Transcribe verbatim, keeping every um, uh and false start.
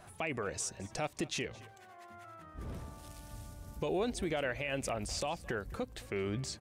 fibrous and tough to chew. But once we got our hands on softer cooked foods,